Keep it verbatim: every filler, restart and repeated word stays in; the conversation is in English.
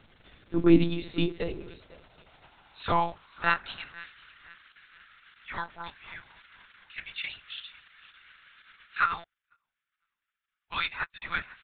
the way that you see things. So that means your worldview can be changed. How? Well, you have to do it